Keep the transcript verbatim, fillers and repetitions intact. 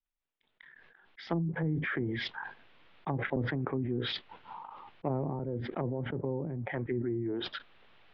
Some pay trees are for single use, while others are washable and can be reused.